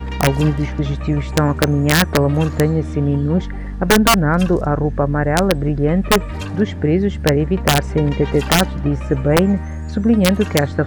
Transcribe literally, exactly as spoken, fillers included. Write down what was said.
Alguns dispositivos estão a caminhar pela montanha seminus, abandonando a roupa amarela brilhante dos presos para evitar serem detectados, disse Bain, sublinhando que esta